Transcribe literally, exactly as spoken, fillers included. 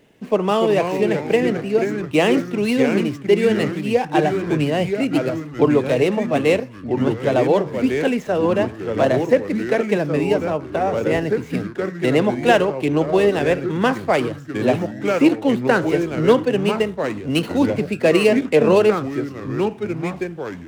informado de acciones preventivas que ha instruido el Ministerio de Energía a las unidades críticas, por lo que haremos valer nuestra labor fiscalizadora para certificar que las medidas adoptadas sean eficientes. Tenemos claro que no pueden haber más fallas. Las circunstancias no permiten ni justificarían errores